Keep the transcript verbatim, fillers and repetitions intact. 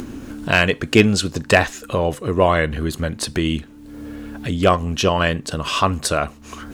And it begins with the death of Orion, who is meant to be a young giant and a hunter